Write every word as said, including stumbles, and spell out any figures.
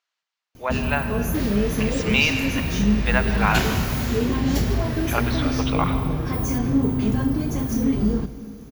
ولا اسمين بنفس العدد؟ مش عارف السؤال ده بصراحة.